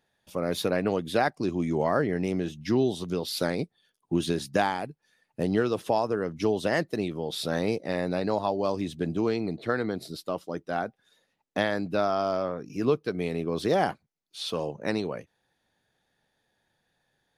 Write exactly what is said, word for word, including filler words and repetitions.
And I said, I know exactly who you are. Your name is Jules Vilsaint, who's his dad. And you're the father of Jules Anthony Vilsaint. And I know how well he's been doing in tournaments and stuff like that. And uh, he looked at me and he goes, yeah. So anyway.